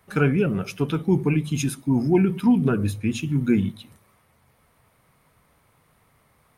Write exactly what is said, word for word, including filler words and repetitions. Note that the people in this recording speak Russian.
Откровенно, что такую политическую волю трудно обеспечить в Гаити.